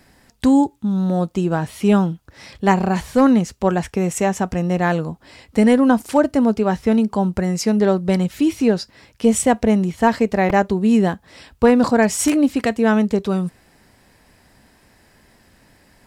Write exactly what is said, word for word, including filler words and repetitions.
tu motivación, las razones por las que deseas aprender algo, tener una fuerte motivación y comprensión de los beneficios que ese aprendizaje traerá a tu vida, puede mejorar significativamente tu enfoque